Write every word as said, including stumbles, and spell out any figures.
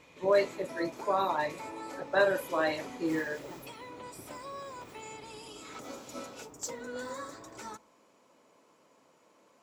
boy could reply, a butterfly appeared.